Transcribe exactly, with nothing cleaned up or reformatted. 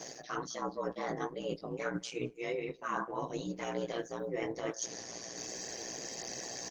长效作战能力同样取决于法国和意大利的增援的